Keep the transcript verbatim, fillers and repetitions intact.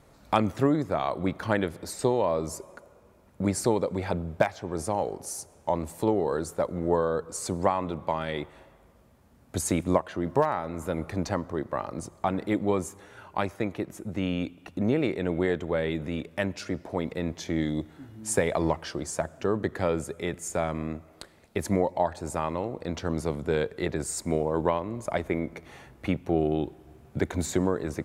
And through that, we kind of saw us, we saw that we had better results on floors that were surrounded by perceived luxury brands than contemporary brands. And it was, I think it's the, nearly in a weird way, the entry point into, mm-hmm. say, a luxury sector, because it's, um, it's more artisanal in terms of the, it is smaller runs. I think people, the consumer is